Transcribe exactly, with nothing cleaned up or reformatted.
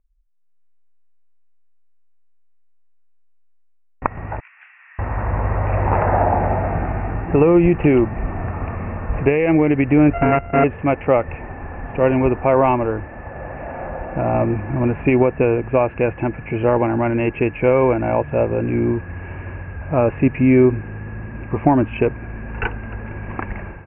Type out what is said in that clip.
Hello YouTube. Today I'm going to be doing some upgrades to my truck, starting with a pyrometer. Um, I want to see what the exhaust gas temperatures are when I'm running H H O, and I also have a new uh, C P U performance chip.